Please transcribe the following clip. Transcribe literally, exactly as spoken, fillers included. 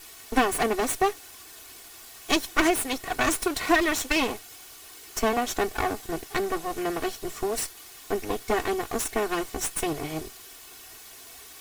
War es eine Wespe? Ich weiß nicht, aber es tut höllisch weh. Taylor stand auf mit angehobenem rechten Fuß und legte eine Oscar-reife Szene hin.